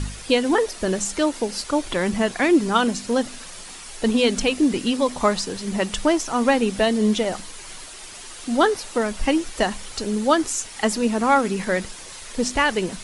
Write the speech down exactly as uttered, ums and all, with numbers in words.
He had once been a skillful sculptor and had earned an honest living, but he had taken the evil courses and had twice already been in jail. Once for a petty theft, and once, as we had already heard, for stabbing a